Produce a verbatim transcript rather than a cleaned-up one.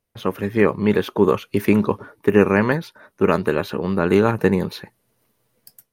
Les ofreció mil escudos y cinco trirremes durante la Segunda Liga Ateniense.